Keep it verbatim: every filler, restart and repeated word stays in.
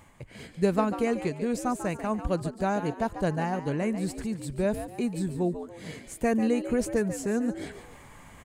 devant quelques deux cent cinquante producteurs et partenaires de l'industrie du bœuf et du veau. Stanley Christensen